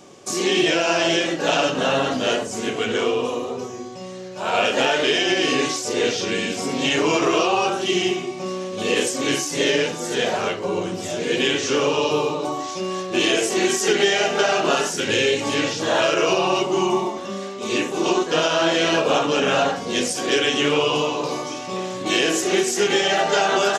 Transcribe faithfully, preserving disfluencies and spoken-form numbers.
Сияет она над землей, одолеешь все жизни уроки, если в сердце огонь бережешь, если светом осветишь дорогу и, плутая во мрак, не свернешь, если светом